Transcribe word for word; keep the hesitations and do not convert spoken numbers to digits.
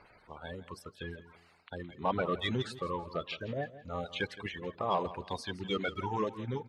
No hej, v podstate aj máme rodinu, s ktorou začneme na začiatku života, ale potom si budujeme druhú rodinu